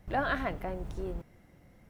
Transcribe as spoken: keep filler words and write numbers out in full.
เรื่องอาหารการกิน